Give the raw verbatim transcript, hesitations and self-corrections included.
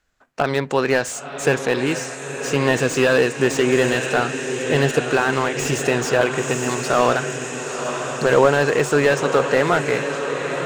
También podrías ser feliz sin necesidad de, de seguir en, esta, en este plano existencial que tenemos ahora. Pero bueno, esto ya es otro tema que